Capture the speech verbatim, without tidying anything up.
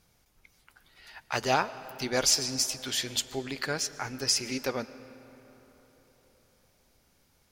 Allà, diverses institucions públiques han decidit abandonar